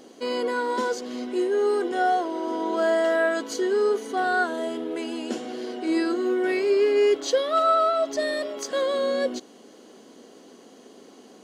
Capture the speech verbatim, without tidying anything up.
You know where to find me. You reach out and touch.